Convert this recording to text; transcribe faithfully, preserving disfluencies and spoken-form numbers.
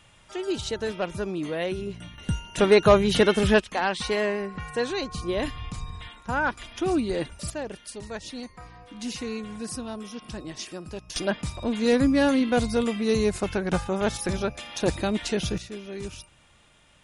Oczywiście, to jest bardzo miłe i człowiekowi się to troszeczkę aż się chce żyć, nie? Tak, czuję w sercu. Właśnie dzisiaj wysyłam życzenia świąteczne. Uwielbiam i bardzo lubię je fotografować, także czekam, cieszę się, że już